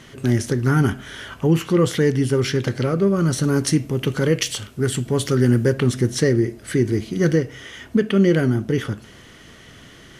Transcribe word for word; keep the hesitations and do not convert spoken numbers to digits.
petnaestak dana, a uskoro sledi završetak radova na sanaciji potoka Rečica, gde su postavljene betonske cevi F I dve hiljade, betonirana prihvat.